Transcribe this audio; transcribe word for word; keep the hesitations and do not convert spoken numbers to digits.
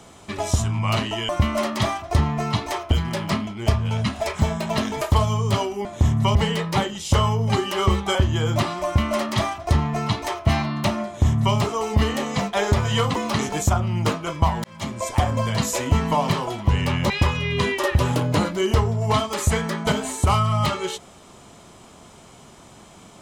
Smile. Follow, for me I show you the end. Follow me and you, the sun and the mountains and the sea. Follow me. And you will send the sun.